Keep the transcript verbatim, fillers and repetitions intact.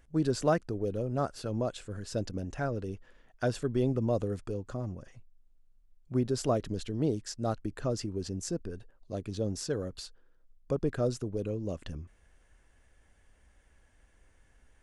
We disliked the widow not so much for her sentimentality as for being the mother of Bill Conway. We disliked Mister Meeks not because he was insipid, like his own syrups, but because the widow loved him.